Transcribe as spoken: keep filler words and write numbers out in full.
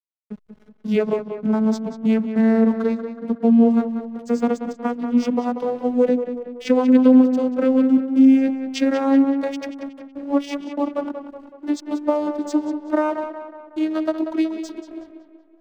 Євро на наступні роки допомоги. Це зараз насправді дуже багато говорять, що вам відомо з цього приводу, і чи реально те, що Польща Орбана не позбавити цього права і надати українцям.